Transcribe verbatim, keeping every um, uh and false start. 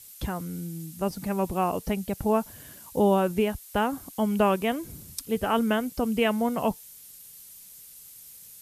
kan, vad som kan vara bra att tänka på och veta om dagen. Lite allmänt om demon och